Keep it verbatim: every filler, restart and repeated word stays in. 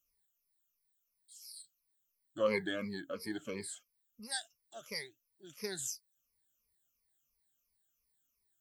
Go ahead, Dan. You, I see the face. Yeah. Okay. Because